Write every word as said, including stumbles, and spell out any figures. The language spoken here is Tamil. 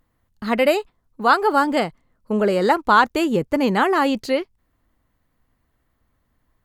அடடே, வாங்க வாங்க. உங்களை எல்லாம் பார்த்தே எத்தனை நாள் ஆயிற்று.